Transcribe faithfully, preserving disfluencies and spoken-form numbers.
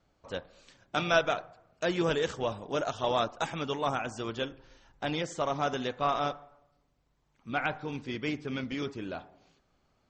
أما بعد أيها الإخوة والأخوات، أحمد الله عز وجل أن يسر هذا اللقاء معكم في بيت من بيوت الله.